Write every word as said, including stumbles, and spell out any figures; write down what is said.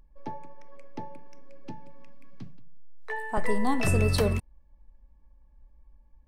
பார்த்தீங்கன்னா விசில் வச்சு எடுத்து